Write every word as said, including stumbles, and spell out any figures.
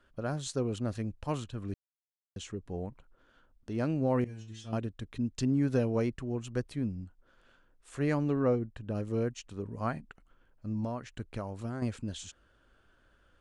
but as there was nothing positively in this report, the young warriors decided to continue their way towards Bethune, free on the road to diverge to the right and march to Calvin if necessary.